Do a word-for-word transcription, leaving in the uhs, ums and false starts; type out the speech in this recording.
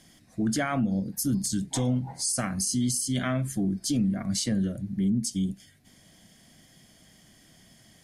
胡家谋，字子忠，陕西西安府泾阳县人，民籍。